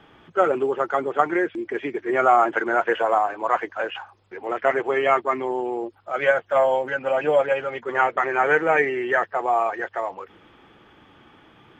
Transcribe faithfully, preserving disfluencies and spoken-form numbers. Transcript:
Le anduvo sacando sangre y que sí, que tenía la enfermedad esa, la hemorrágica esa. Por la tarde fue ya cuando había estado viéndola yo, había ido mi cuñada también a verla y ya estaba, ya estaba muerta.